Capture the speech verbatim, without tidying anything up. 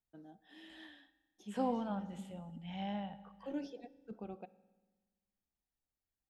ような気がそうします。なんですよね。心開くところが